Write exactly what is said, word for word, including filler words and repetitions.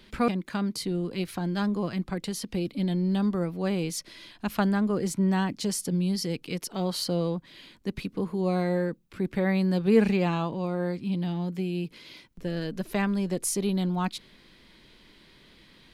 Pro can come to a fandango and participate in a number of ways. A fandango is not just the music. It's also the people who are preparing the birria, or, you know, the the the family that's sitting and watching.